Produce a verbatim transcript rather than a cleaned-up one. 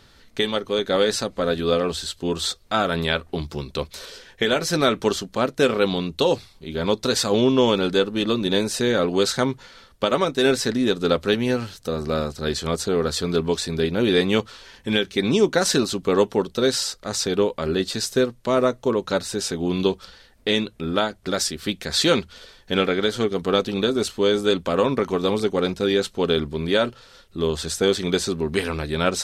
que marcó de cabeza para ayudar a los Spurs a arañar un punto. El Arsenal, por su parte, remontó y ganó tres a uno en el derbi londinense al West Ham para mantenerse líder de la Premier tras la tradicional celebración del Boxing Day navideño, en el que Newcastle superó por tres a cero a Leicester para colocarse segundo en la clasificación. En el regreso del campeonato inglés después del parón, recordamos, de cuarenta días por el Mundial, los estadios ingleses volvieron a llenarse